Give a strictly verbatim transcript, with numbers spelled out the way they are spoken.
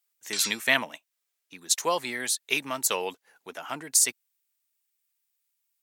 with his new family. He was twelve years, eight months old, with one hundred six